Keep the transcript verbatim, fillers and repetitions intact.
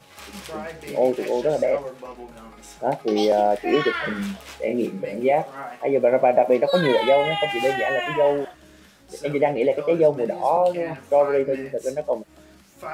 ô thì ô rất là đẹp. Đó thì uh, chủ yếu được mình trải nghiệm cảm giác. Bây giờ và đặc biệt nó có nhiều loại dâu nhé, không chỉ đơn giản là cái dâu em chỉ đang nghĩ là cái trái dâu màu đỏ strawberry thôi, nhưng thật ra nó còn